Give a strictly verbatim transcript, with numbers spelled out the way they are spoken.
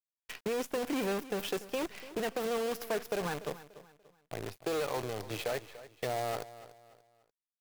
nieustępliwym w tym wszystkim i na pewno mnóstwo eksperymentów. Tak, jest tyle od nas dzisiaj. Ja